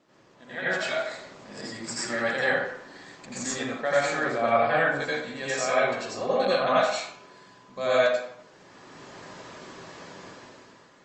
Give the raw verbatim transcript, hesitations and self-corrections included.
and your air check. As you can see right there. You can see the pressure is about one hundred fifty P S I, which is a little bit much, but